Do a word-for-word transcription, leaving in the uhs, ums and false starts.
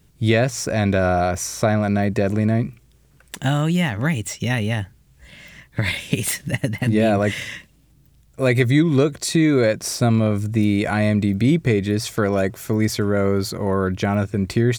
Yes, and uh, Silent Night, Deadly Night. Oh, yeah, right. Yeah, yeah. Right. that, that yeah, mean... like... Like, if you look, too, at some of the I M D B pages for, like, Felissa Rose or Jonathan Tier's